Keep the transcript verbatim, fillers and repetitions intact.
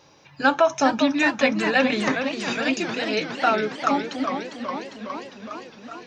L'importante bibliothèque de l'abbaye fut récupérée par le canton.